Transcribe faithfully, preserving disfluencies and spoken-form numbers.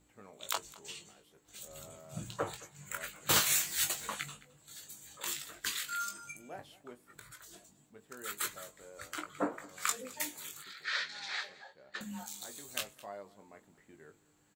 turn away. Let's organize it. Uh, less with materials about the. Uh, uh, I do have files on my computer